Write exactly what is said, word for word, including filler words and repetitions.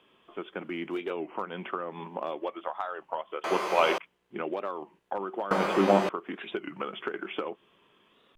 process going to be? Do we go for an interim? Uh, what does our hiring process look like? You know, what are our requirements we want for future city administrators? So